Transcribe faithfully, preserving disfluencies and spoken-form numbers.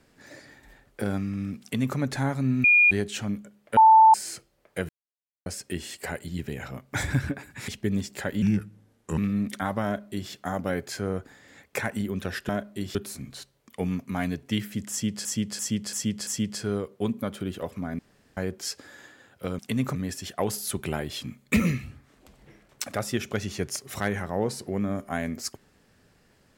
Ähm, in den Kommentaren wird jetzt schon erwähnt, dass ich K I wäre. Ich bin nicht K I, mhm. aber ich arbeite K I-unterstützend, um meine Defizite und natürlich auch meine Zeit äh, in den mäßig auszugleichen. Das hier spreche ich jetzt frei heraus, ohne ein Skript.